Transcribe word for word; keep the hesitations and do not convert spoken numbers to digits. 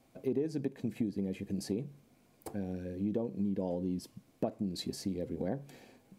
It is a bit confusing, as you can see. Uh, you don't need all these buttons you see everywhere.